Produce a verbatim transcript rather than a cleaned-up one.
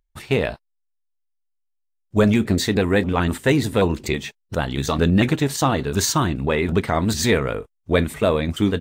here. When you consider redline phase voltage, values on the negative side of the sine wave becomes zero when flowing through the